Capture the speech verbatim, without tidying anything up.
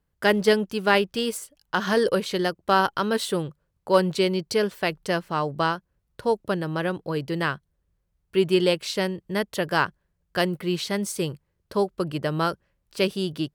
ꯀꯟꯖꯪꯛꯇꯤꯚꯥꯏꯇꯤꯁ, ꯑꯍꯜ ꯑꯣꯏꯁꯜꯂꯛꯄ ꯑꯃꯁꯨꯡ congenital factor ꯐꯥꯎꯕ ꯊꯣꯛꯄꯅ ꯃꯔꯝ ꯑꯣꯏꯗꯨꯅ ꯄ꯭ꯔꯤꯗꯤꯂꯦꯛꯁꯟ ꯅꯠꯇ꯭ꯔꯒ ꯀꯟꯀ꯭ꯔꯤꯁꯟꯁꯤꯡ ꯊꯣꯛꯄꯒꯤꯗꯃꯛ ꯆꯍꯤꯒꯤ